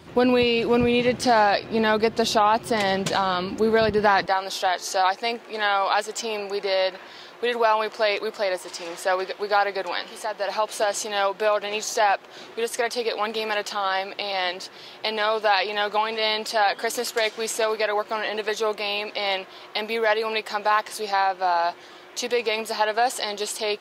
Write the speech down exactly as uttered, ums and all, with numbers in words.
When we when we needed to, you know, get the shots, and um, we really did that down the stretch. So I think, you know, as a team, we did we did well, and we played we played as a team. So we we got a good win. He said that it helps us, you know, build in each step. We just got to take it one game at a time, and and know that, you know, going into Christmas break, we still we got to work on an individual game and and be ready when we come back, because we have uh, two big games ahead of us, and just take